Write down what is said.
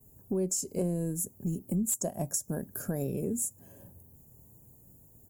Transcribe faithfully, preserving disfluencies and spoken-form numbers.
which is the Insta expert craze.